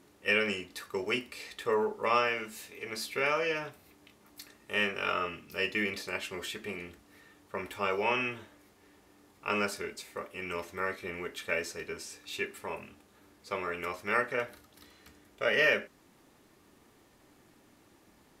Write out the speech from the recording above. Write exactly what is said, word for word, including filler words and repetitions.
It only took a week to arrive in Australia, and um, they do international shipping from Taiwan, unless it's in North America, in which case they just ship from somewhere in North America. But yeah.